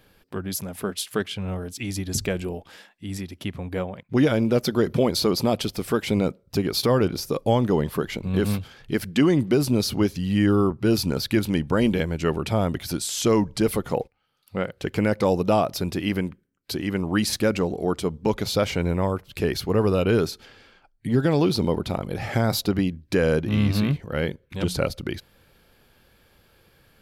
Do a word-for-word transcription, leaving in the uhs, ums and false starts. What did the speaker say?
reducing that first friction, or it's easy to schedule, easy to keep them going. Well, yeah, and that's a great point. So it's not just the friction that, to get started, it's the ongoing friction. Mm-hmm. If if doing business with your business gives me brain damage over time because it's so difficult right. to connect all the dots and to even to even reschedule or to book a session in our case, whatever that is, you're going to lose them over time. It has to be dead mm-hmm. easy, right? Yep. It just has to be.